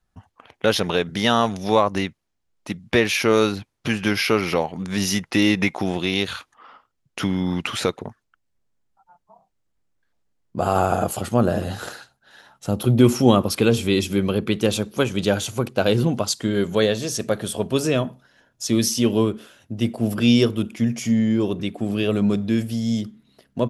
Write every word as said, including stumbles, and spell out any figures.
Là, j'aimerais bien voir des, des belles choses, plus de choses, genre visiter, découvrir, tout, tout ça, quoi. Bah, franchement, là, c'est un truc de fou, hein, parce que là, je vais, je vais me répéter à chaque fois, je vais dire à chaque fois que tu as raison, parce que voyager, c'est pas que se reposer, hein. C'est aussi re- découvrir d'autres cultures, découvrir le mode de vie. Moi,